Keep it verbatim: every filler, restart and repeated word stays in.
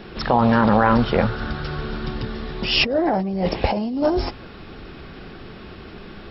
what's going on around you. Sure, I mean, it's painless.